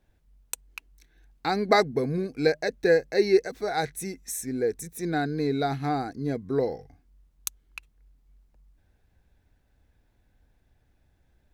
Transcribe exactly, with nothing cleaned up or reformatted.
Aŋgbagbemu le ete eye eƒe ati si le titina nɛ la hã nye blɔ.